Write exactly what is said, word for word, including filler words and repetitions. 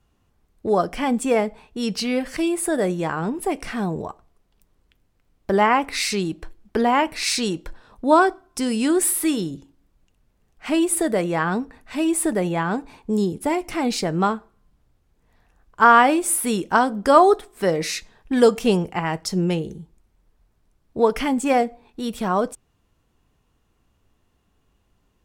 我看见一只黑色的羊在看我。Black sheep, black sheep, what do you see? 黑色的羊，黑色的羊，你在看什么？ I see a goldfish looking at me. 我看见一条